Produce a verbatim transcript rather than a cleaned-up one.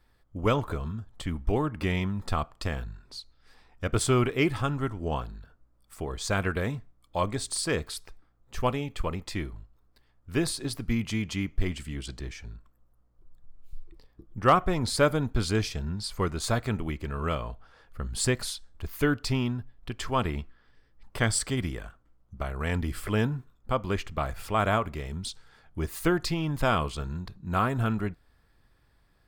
Welcome to Board Game Top Tens, episode eight hundred one, for Saturday, August sixth, twenty twenty-two. This is the B G G Page Views edition. Dropping seven positions for the second week in a row, from six to thirteen to twenty, Cascadia by Randy Flynn, published by Flat Out Games, with thirteen thousand nine hundred